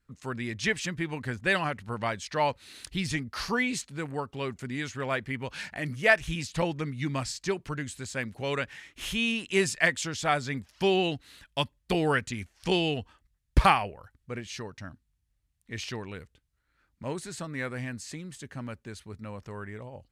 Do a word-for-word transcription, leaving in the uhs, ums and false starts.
for the Egyptian people because they don't have to provide straw. He's increased the workload for the Israelite people, and yet he's told them you must still produce the same quota. He is exercising full authority, full power, but it's short-term. It's short-lived. Moses, on the other hand, seems to come at this with no authority at all.